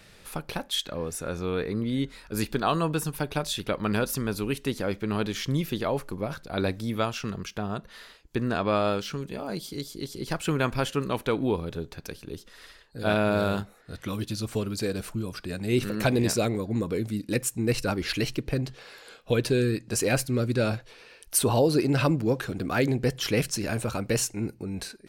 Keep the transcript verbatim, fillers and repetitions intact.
verklatscht aus. Also irgendwie, also ich bin auch noch ein bisschen verklatscht. Ich glaube, man hört es nicht mehr so richtig, aber ich bin heute schniefig aufgewacht. Allergie war schon am Start. Bin aber schon, ja, ich, ich, ich, ich habe schon wieder ein paar Stunden auf der Uhr heute tatsächlich. Ja, äh, ja. Das glaube ich dir sofort, du bist ja der Frühaufsteher. Nee, ich kann dir nicht ja. sagen, warum, aber irgendwie letzten Nächte habe ich schlecht gepennt. Heute das erste Mal wieder zu Hause in Hamburg und im eigenen Bett schläft sich einfach am besten und